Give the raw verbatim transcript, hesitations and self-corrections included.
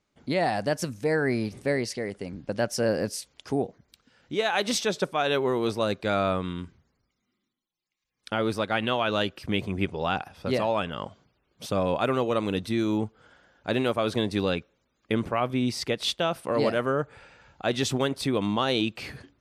Yeah, that's a very, very scary thing, but that's a it's cool. Yeah, I just justified it where it was like, um, I was like, I know I like making people laugh. That's yeah. all I know. So I don't know what I'm going to do. I didn't know if I was going to do like improv-y sketch stuff or yeah. whatever. I just went to a mic